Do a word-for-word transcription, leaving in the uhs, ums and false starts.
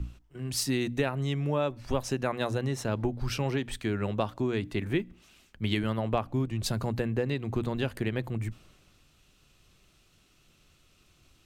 ces derniers mois, voire ces dernières années, ça a beaucoup changé puisque l'embargo a été levé. Mais il y a eu un embargo d'une cinquantaine d'années, donc autant dire que les mecs ont dû